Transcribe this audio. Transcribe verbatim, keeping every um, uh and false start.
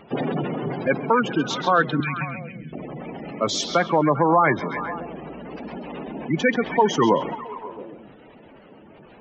At first, it's hard to make out. A speck on the horizon. You take a closer look.